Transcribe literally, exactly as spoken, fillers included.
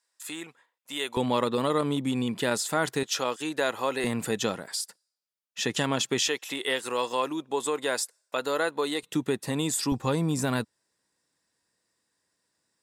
فیلم دیگو مارادونا را می‌بینیم که از فرط چاقی در حال انفجار است. شکمش به شکلی اغراق‌آلود بزرگ است و دارد با یک توپ تنیس روپایی می‌زند